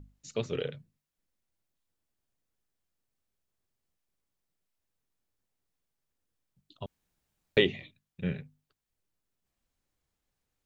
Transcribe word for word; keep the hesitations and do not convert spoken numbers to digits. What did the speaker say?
ですか、それ。あ、大変。うん。